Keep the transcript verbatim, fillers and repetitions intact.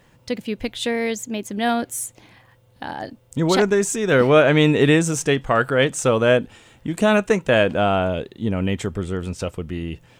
took a few pictures, made some notes. Uh, yeah, what check- did they see there? Well, I mean, it is a state park, right? So that you kind of think that, uh, you know, nature preserves and stuff would be